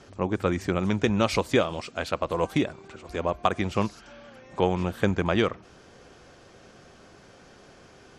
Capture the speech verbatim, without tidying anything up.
algo que tradicionalmente no asociábamos a esa patología. Se asociaba Parkinson con gente mayor.